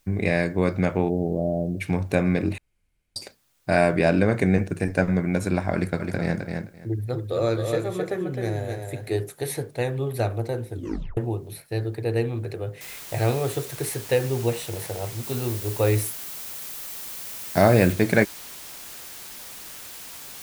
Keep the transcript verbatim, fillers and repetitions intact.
يعني جوه دماغه آه، مش مهتم ال- آه، بيعلمك ان انت تهتم بالناس اللي حواليك اكتر يعني يعني يعني بالظبط. اه انا شايف عامة آه، في ك- في قصة تايم لوبز عامة في الافلام والمسلسلات وكده دايما بتبقى، يعني عمري ما شفت قصة تايم لوب وحشة مثلا، عارفين كله بيبقى كويس. اه هي الفكرة